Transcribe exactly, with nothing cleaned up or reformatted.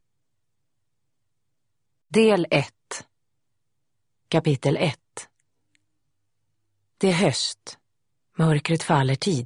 Del ett. Kapitel ett. Det är höst. Mörkret faller tid.